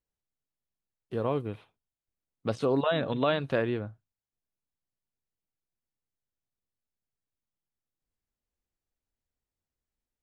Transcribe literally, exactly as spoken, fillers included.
يا راجل. بس اونلاين اونلاين تقريبا.